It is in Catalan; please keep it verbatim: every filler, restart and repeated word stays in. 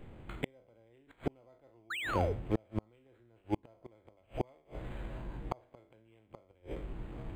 Era per a ell una vaca robusta, les mamelles inesgotables de les quals els pertanyien per dret.